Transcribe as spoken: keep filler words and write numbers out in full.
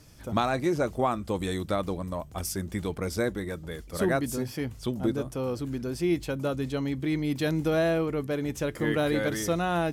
Ma la Chiesa quanto vi ha aiutato quando ha sentito Presepe che ha detto? Subito, ragazzi, sì. Subito? Ha detto subito sì, ci ha dato diciamo i primi cento euro per iniziare a comprare che i personaggi.